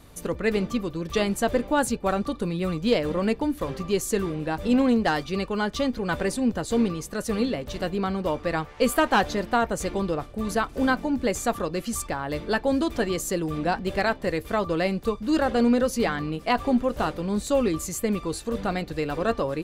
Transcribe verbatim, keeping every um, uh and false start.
Preventivo d'urgenza per quasi quarantotto milioni di euro nei confronti di Esselunga, in un'indagine con al centro una presunta somministrazione illecita di manodopera. È stata accertata, secondo l'accusa, una complessa frode fiscale. La condotta di Esselunga, di carattere fraudolento, dura da numerosi anni e ha comportato non solo il sistemico sfruttamento dei lavoratori,